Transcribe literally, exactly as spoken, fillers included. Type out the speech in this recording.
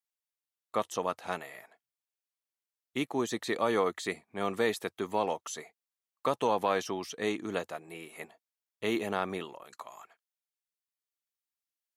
Katsovat häneen. Ikuisiksi ajoiksi ne on veistetty valoksi. Katoavaisuus ei yletä niihin, ei enää milloinkaan.